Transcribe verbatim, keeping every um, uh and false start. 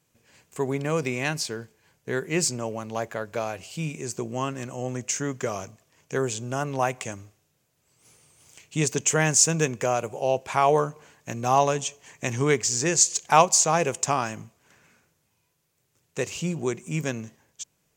For we know the answer. There is no one like our God. He is the one and only true God. There is none like him. He is the transcendent God of all power and knowledge, and who exists outside of time, that he would even